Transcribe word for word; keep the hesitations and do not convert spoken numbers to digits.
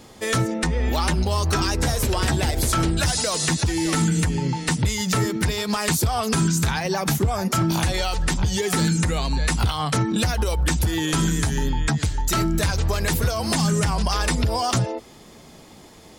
One more, I guess one life. So light up the day. D J play my song, style up front. High up the bass and drum. Uh, light up the day. Tick tock on the floor, more rum and more.